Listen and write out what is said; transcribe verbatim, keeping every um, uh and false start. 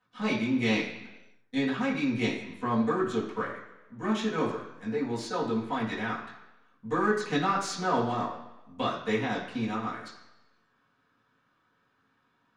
Hiding game. In hiding game from birds of prey, brush it over and they will seldom find it out. Birds cannot smell well, but they have keen eyes.